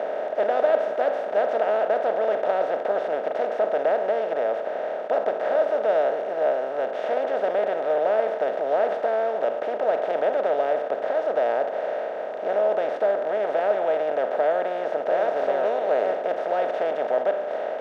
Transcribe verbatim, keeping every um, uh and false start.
And now that's that's that's an uh, that's a really positive person who can take something that negative, but because of the, the the changes they made into their life, the lifestyle, the people that came into their life, because of that, you know, they start reevaluating their priorities and things. Absolutely, and it's life changing for them. But